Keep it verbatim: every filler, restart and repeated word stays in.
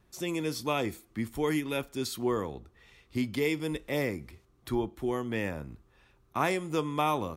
thing in his life before he left this world, he gave an egg to a poor man. I am the Malach